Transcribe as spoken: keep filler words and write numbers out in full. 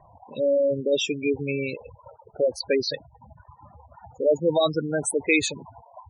and that should give me correct spacing. So let's move on to the next location.